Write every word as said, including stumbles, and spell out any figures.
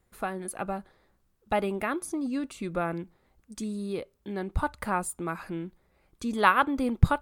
gefallen ist, aber bei den ganzen YouTubern, die einen Podcast machen, die laden den Podcast